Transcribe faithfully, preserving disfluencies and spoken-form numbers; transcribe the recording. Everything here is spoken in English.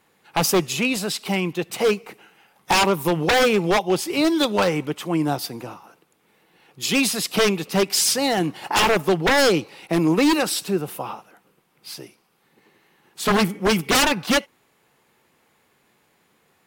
I said, Jesus came to take out of the way what was in the way between us and God. Jesus came to take sin out of the way and lead us to the Father. See? So we've, we've got to get